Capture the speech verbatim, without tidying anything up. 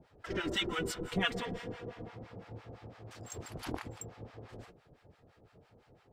Command sequence cancelled.